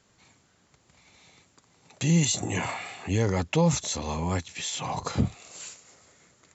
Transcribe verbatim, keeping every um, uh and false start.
песня я готов целовать песок